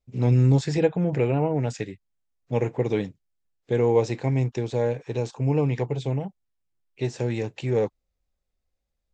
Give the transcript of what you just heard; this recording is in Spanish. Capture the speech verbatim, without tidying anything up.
No, no sé si era como un programa o una serie, no recuerdo bien. Pero básicamente, o sea, eras como la única persona que sabía que iba